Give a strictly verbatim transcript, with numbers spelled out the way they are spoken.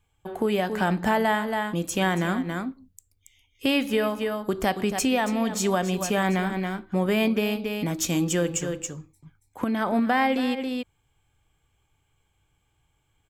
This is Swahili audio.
kuu ya Kampala, Mityana. Hivyo utapitia mji wa Mityana, Mubende na Kyenjojo. Kuna umbali